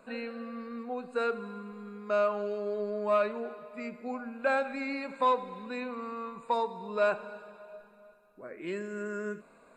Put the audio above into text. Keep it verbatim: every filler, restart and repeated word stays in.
مسمى ويؤت كل ذي فضل فضله وإن